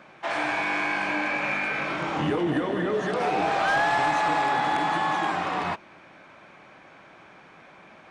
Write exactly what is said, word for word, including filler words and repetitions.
Yo, yo, yo, yo.